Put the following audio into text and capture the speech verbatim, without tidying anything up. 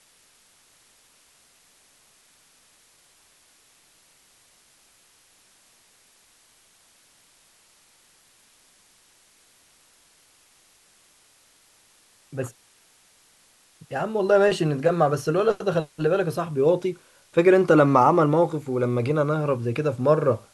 بس يا عم والله ماشي نتجمع، بس الولد ده خلي بالك يا صاحبي واطي. فاكر انت لما عمل موقف ولما جينا نهرب زي كده في مرة